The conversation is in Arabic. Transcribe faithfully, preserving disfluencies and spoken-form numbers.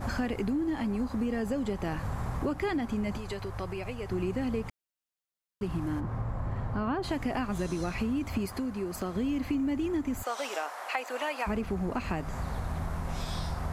آخر دون أن يخبر زوجته، وكانت النتيجة الطبيعية لذلك لهما. عاش كأعزب وحيد في استوديو صغير في المدينة الصغيرة حيث لا يعرفه أحد.